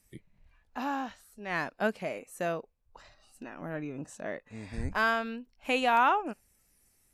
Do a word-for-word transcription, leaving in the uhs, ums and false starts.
Ah, snap. Okay, so snap. Where do I even start? Mm-hmm. Um, hey y'all.